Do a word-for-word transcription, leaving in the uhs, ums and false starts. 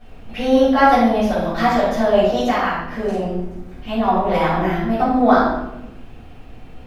พี่ก็จะมีในส่วนของค่าชดเชยที่จะคืนให้น้องอยู่แล้วนะไม่ต้องห่วง